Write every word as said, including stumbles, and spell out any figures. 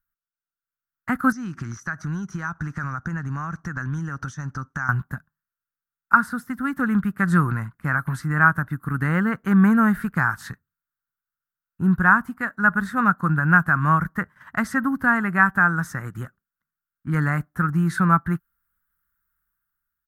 È così che gli Stati Uniti applicano la pena di morte dal milleottocentottanta. Ha sostituito l'impiccagione, che era considerata più crudele e meno efficace. In pratica, la persona condannata a morte è seduta e legata alla sedia. Gli elettrodi sono applicati